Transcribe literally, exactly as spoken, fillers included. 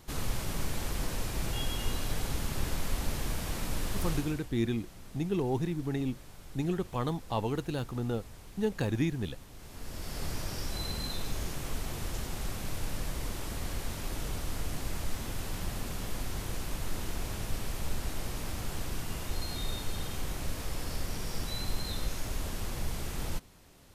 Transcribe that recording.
ഫണ്ടുകളുടെ പേരിൽ നിങ്ങൾ ഓഹരി വിപണിയിൽ നിങ്ങളുടെ പണം അപകടത്തിലാക്കുമെന്ന് ഞാൻ കരുതിയിരുന്നില്ല.